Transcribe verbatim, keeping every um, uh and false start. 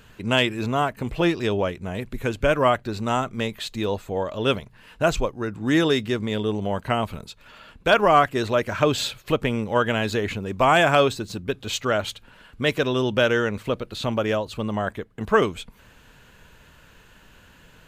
Night is not completely a white knight because Bedrock does not make steel for a living. That's what would really give me a little more confidence. Bedrock is like a house flipping organization. They buy a house that's a bit distressed, make it a little better, and flip it to somebody else when the market improves.